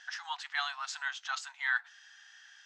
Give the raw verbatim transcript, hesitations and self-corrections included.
True Multifamily listeners, Justin here.